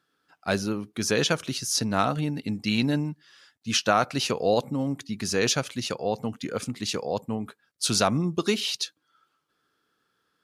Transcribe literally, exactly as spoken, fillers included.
Also gesellschaftliche Szenarien, in denen die staatliche Ordnung, die gesellschaftliche Ordnung, die öffentliche Ordnung zusammenbricht